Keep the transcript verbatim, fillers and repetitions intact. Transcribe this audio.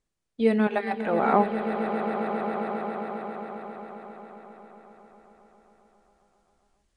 Yo no la había probado.